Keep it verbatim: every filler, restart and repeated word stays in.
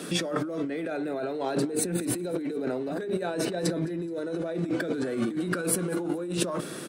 Short blog नहीं डालने वाला हूँ। आज मैं सिर्फ इसी का वीडियो बनाऊंगा। अगर ये आज की आज कंप्लीट नहीं हुआ ना तो भाई दिक्कत हो जाएगी, क्योंकि कल से मेरे को वही शॉर्ट